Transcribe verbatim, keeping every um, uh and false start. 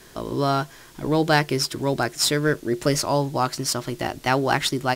blah, blah, blah. A rollback is to roll back the server, replace all the blocks and stuff like that. That will actually like